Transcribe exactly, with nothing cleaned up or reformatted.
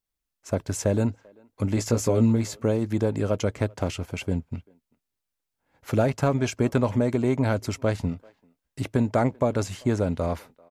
sagte Selen und ließ das Sonnenmilchspray wieder in ihrer Jacketttasche verschwinden. »Vielleicht haben wir später noch mehr Gelegenheit zu sprechen. Ich bin dankbar, dass ich hier sein darf.«